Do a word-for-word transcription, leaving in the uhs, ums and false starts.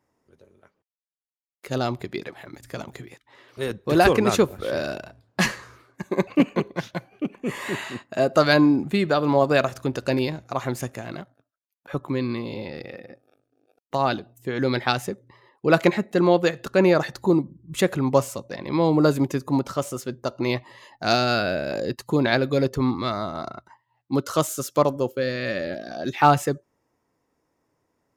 بإذن الله. كلام كبير يا محمد، كلام كبير. ولكن نشوف طبعا في بعض المواضيع راح تكون تقنية راح أمسكها أنا بحكم إني طالب في علوم الحاسب، ولكن حتى المواضيع التقنية راح تكون بشكل مبسط، يعني مو لازم أنت تكون متخصص في التقنية، أه تكون على قولتهم أه متخصص برضو في الحاسب،